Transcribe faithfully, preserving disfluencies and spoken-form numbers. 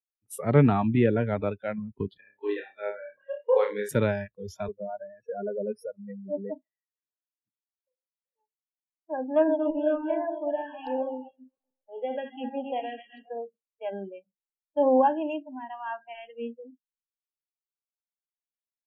सारा नाम भी अलग आधार कार्ड में, कुछ है, कोई आता है, कोई मिश्रा है, कोई सरदार है, ऐसे अलग अलग सरनेम वाले। सब लोग ग्रुप लोग में पूरा हो जाता किसी तरह से तो चल दे। तो हुआ कि नहीं तुम्हारा वहाँ पे एडमिशन?